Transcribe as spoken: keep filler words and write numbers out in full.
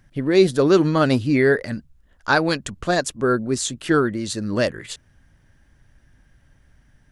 He raised a little money here, and I went to Plattsburgh with securities and letters.